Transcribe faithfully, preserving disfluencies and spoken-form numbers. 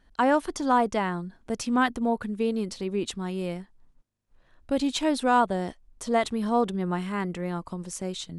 I offered to lie down, that he might the more conveniently reach my ear, but he chose rather to let me hold him in my hand during our conversation.